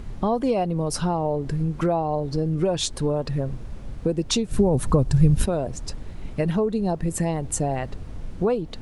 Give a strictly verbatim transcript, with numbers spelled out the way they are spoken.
All the animals howled and growled and rushed toward him, but the chief wolf got to him first, and holding up his hand said, "Wait,